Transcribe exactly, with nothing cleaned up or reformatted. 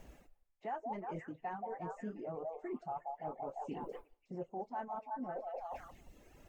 Jasmine is the founder and C E O of Pretty Talk, L L C. She's a full-time entrepreneur,